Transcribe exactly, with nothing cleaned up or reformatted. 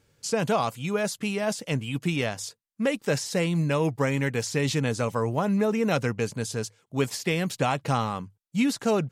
Sent off U S P S and U P S. Make the same no-brainer decision as over one million other businesses with Stamps dot com. Use code